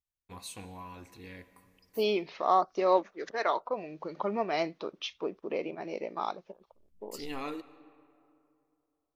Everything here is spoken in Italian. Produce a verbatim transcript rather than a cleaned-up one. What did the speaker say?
ma sono altri, ecco. Sì, infatti, ovvio, però comunque in quel momento ci puoi pure rimanere male per alcune Sì, cose. no,